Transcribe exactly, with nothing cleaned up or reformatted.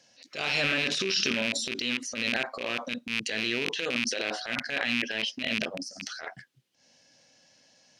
Daher meine Zustimmung zu dem von den Abgeordneten Galeote und Salafranca eingereichten Änderungsantrag.